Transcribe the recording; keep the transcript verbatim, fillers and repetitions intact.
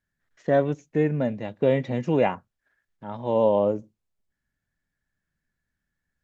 self statement 呀，个人陈述呀，然后